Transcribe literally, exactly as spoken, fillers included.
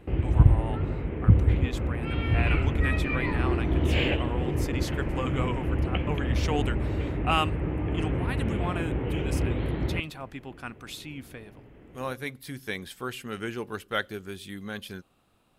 overhaul our previous brand that we had. I'm looking at you right now, and I can see our old CityScript logo over top, over your shoulder. Um, you know, why did we want to do this and change how people kind of perceive Fayetteville? Well, I think two things. First, from a visual perspective, as you mentioned,